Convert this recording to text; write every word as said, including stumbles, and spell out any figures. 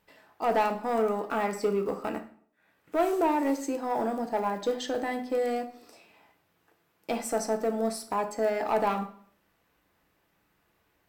آدم ها رو ارزیابی بکنه. با این بررسی ها اونا متوجه شدن که احساسات مثبت آدم